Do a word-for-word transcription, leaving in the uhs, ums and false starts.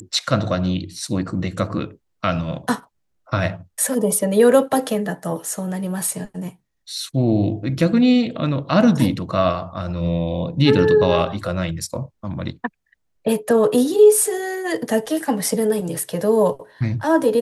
地下とかにすごいでっかく、あの、あ、はい。そうですよね。ヨーロッパ圏だとそうなりますよね。そう。逆に、あの、アルディはい。とか、あの、リードルとかは行かないんですかあんまり？えっと、イギリスだけかもしれないんですけど、はい。アーデリ